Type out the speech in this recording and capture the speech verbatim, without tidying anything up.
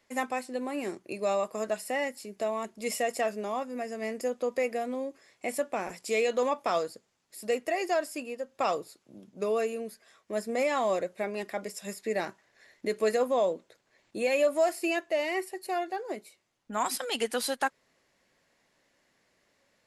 na parte da manhã. Igual eu acordo às sete, então a- de sete às nove, mais ou menos, eu tô pegando essa parte. E aí eu dou uma pausa. Estudei três horas seguidas, pauso. Dou aí uns, umas meia hora pra minha cabeça respirar. Depois eu volto. E aí eu vou assim até sete horas da noite. Nossa, amiga, então você tá